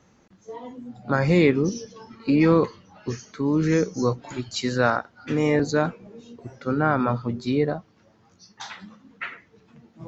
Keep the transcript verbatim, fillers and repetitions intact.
Maheru iyo utuje ugakurikiza neza utunama nkugira